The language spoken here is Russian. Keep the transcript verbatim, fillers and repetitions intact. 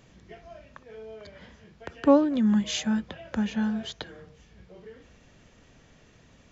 пополни мой счет пожалуйста